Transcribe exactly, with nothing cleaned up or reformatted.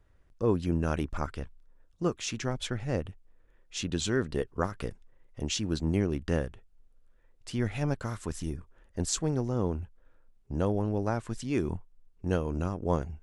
Oh, you naughty Pocket! Look, she drops her head. She deserved it, Rocket, and she was nearly dead. To your hammock off with you, and swing alone. No one will laugh with you, no, not one.